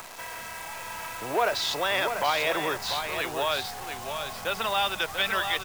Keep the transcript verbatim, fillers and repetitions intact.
What a slam what a by slam Edwards. By it really Edwards. was. It really was. Doesn't allow the defender to get